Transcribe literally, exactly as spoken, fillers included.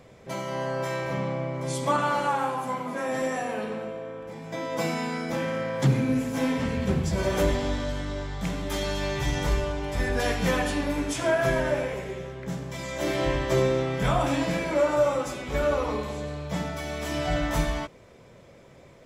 Smile from there. Do you think you can tell? Did they get you trade? Your heroes and ghosts.